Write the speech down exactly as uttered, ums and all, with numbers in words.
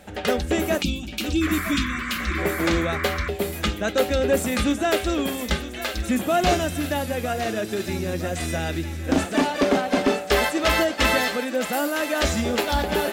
Não fica tu, de boa. Tá tocando esses luz azul, se espalhou na cidade, a galera todinha já sabe. Dançar, se você quiser, pode dançar lagadinho.